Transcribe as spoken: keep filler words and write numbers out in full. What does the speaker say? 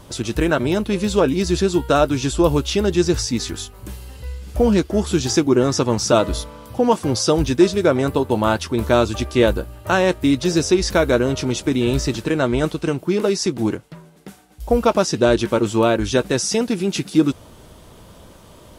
de treinamento e visualize os resultados de sua rotina de exercícios. Com recursos de segurança avançados, como a função de desligamento automático em caso de queda, a E P dezesseis K garante uma experiência de treinamento tranquila e segura. Com capacidade para usuários de até cento e vinte quilos,